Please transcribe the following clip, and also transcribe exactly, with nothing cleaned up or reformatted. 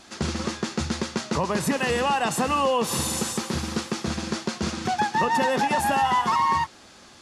Convenciones Guevara, saludos. Noche de fiesta.